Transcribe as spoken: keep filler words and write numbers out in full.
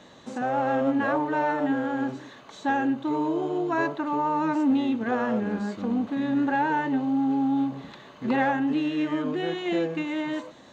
Senaulana santo patron nibrana sum cumbrano grandi udeces